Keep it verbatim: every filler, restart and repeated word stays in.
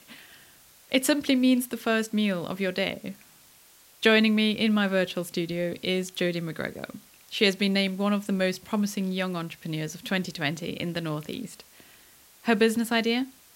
It simply means the first meal of your day. Joining me in my virtual studio is Jodie McGregor. She has been named one of the most promising young entrepreneurs of twenty twenty in the Northeast. Her business idea?